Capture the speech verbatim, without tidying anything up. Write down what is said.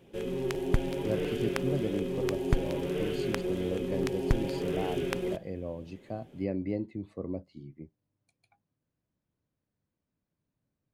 L'architettura dell'informazione consiste nell'organizzazione semantica e logica di ambienti informativi.